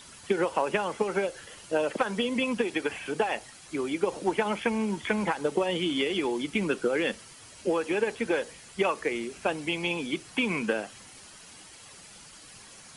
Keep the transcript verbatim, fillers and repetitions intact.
就是好像说是，呃，范冰冰对这个时代有一个互相生生产的关系，也有一定的责任。我觉得这个要给范冰冰一定的